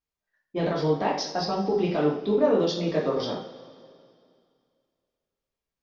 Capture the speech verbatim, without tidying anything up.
I els resultats es van publicar l'octubre de dos mil catorze.